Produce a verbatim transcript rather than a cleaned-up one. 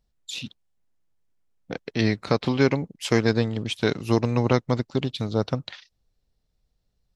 Si- E, katılıyorum. Söylediğin gibi işte zorunlu bırakmadıkları için zaten